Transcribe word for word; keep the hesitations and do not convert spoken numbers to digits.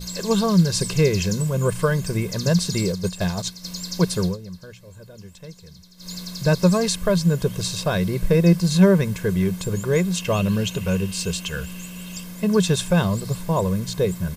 It was on this occasion, when referring to the immensity of the task which Sir William Herschel had undertaken, that the Vice President of the Society paid a deserving tribute to the great astronomer's devoted sister, in which is found the following statement.